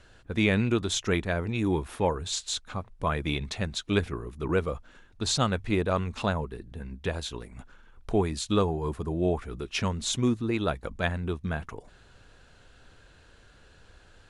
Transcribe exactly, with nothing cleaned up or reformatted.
At the end of the straight avenue of forests cut by the intense glitter of the river, the sun appeared unclouded and dazzling, poised low over the water that shone smoothly like a band of metal.